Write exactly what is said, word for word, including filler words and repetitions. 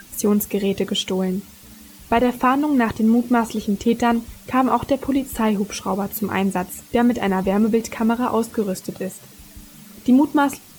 Kommunikationsgeräte gestohlen. Bei der Fahndung nach den mutmaßlichen Tätern kam auch der Polizeihubschrauber zum Einsatz, der mit einer Wärmebildkamera ausgerüstet ist. Die mutmaßlichen